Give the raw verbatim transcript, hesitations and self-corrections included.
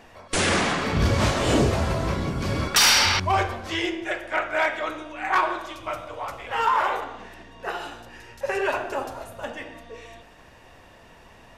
ਉਹ ਜੀਤ ਤੇ ਕਰਦਾ ਕਿ ਉਹਨੂੰ ਇਹੋ ਜਿਹੀ ਬਦਦੁਆ ਦੇ ਨਾ ਰੱਬ ਦਾ ਵਾਸਤਾ ਜੀ